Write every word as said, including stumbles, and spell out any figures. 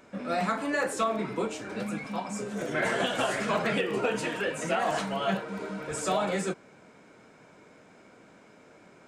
Like, how can that song be butchered? That's impossible. It butchers itself, but the song is a